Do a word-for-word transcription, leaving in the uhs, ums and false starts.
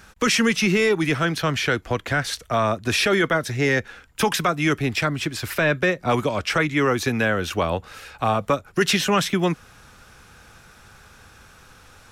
Bush and Richie here with your Home Time Show podcast. Uh, the show you're about to hear talks about the European Championships a fair bit. Uh, we've got our trade Euros in there as well. Uh, but Richie, just want to ask you one...